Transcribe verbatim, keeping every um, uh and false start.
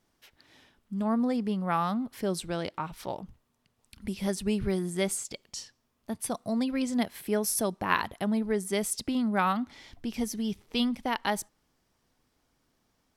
Normally being wrong feels really awful because we resist it. That's the only reason it feels so bad. And we resist being wrong because we think that us